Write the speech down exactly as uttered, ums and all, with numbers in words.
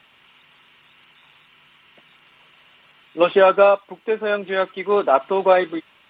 러시아가 북대서양조약기구 나토 가입